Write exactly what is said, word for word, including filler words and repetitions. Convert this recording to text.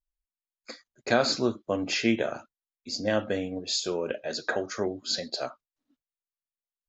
The castle of Bonchida is now being restored as a cultural centre.